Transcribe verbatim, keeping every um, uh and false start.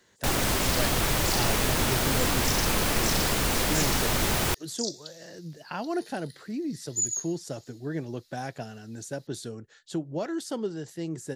So uh, I want to kind of preview some of the cool stuff that we're going to look back on on this episode. So what are some of the things that